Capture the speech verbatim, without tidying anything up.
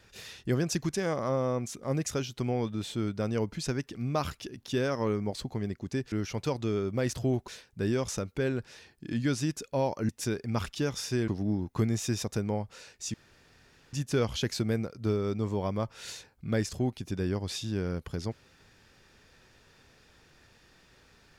Et on vient de s'écouter un, un, un extrait justement de ce dernier opus avec Mark Kier, le morceau qu'on vient d'écouter, le chanteur de Maestro. D'ailleurs, s'appelle Use It or It. Mark Kier, c'est que vous connaissez certainement si vous êtes éditeur chaque semaine de Novorama. Maestro, qui était d'ailleurs aussi euh, présent